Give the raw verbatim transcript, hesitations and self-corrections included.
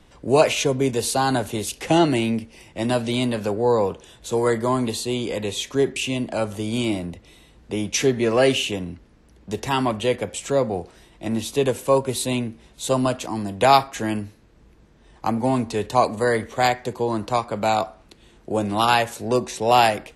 What shall be the sign of his coming and of the end of the world? So we're going to see a description of the end, the tribulation, the time of Jacob's trouble. And instead of focusing so much on the doctrine, I'm going to talk very practical and talk about when life looks like